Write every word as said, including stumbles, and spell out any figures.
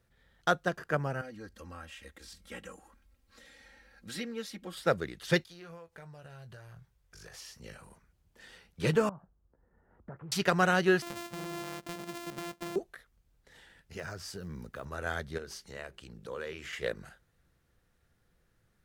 A tak kamarádil Tomášek s dědou. V zimě si postavili třetího kamaráda ze sněhu. Dědo, taky si kamarádil s... Já jsem kamarádil s nějakým Dolejšem.